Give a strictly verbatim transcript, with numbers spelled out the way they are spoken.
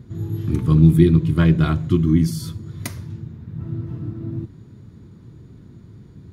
E vamos ver no que vai dar tudo isso.